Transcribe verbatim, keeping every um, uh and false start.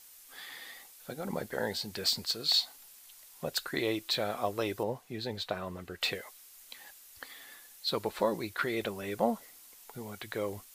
If I go to my bearings and distances, let's create uh, a label using style number two. So before we create a label, we want to go